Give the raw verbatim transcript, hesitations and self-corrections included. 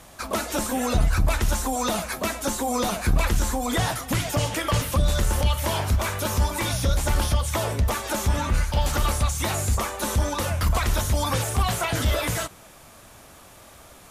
Back to school, back to school, back to school, back to school, yeah. We talking about first, fourth, fourth. Back to school, t-shirts and shorts, go. Back to school, all colours, yes. Back to school, back to school with sports and games.